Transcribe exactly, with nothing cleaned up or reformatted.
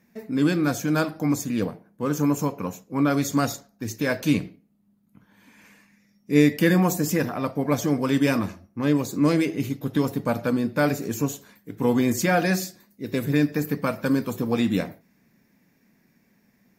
A nivel nacional, ¿cómo se lleva? Por eso nosotros, una vez más, desde aquí, eh, queremos decir a la población boliviana, nuevos, nueve ejecutivos departamentales, esos eh, provinciales y diferentes departamentos de Bolivia.